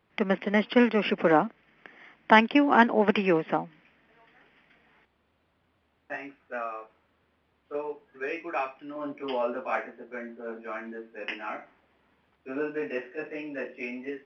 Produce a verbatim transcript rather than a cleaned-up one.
to Mister Nischal Joshipura. Thank you, and over to you, sir. Thanks. Uh, so, very good afternoon to all the participants who have joined this webinar. We will be discussing the changes